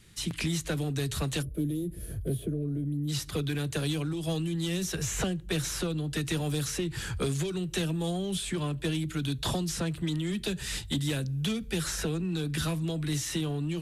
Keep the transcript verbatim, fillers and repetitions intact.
cyclistes avant d'être interpellés. Selon le ministre de l'Intérieur, Laurent Nunez, cinq personnes ont été renversées volontairement sur un périple de trente-cinq minutes. Il y a deux personnes gravement blessées en urgence.